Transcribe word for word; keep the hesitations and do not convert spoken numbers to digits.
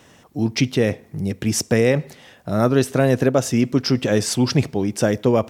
určite neprispeje. A na druhej strane treba si vypočuť aj slušných policajtov a